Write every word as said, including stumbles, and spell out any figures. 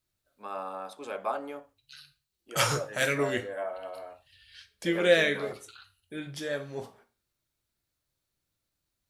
Ma scusa, il bagno? Io avevo la Era sensazione lui. che era... Ti che era prego, gemmo. il gemmo.